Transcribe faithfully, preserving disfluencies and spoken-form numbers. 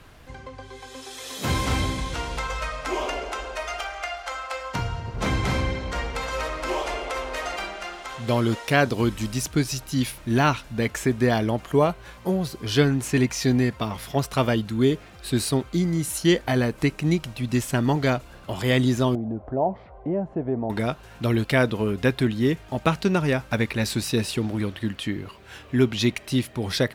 Dans le cadre du dispositif L'Art d'accéder à l'emploi, onze jeunes sélectionnés par France Travail Douai se sont initiés à la technique du dessin manga en réalisant une planche et un C V manga dans le cadre d'ateliers en partenariat avec l'association Brouillon de Culture. L'objectif pour chaque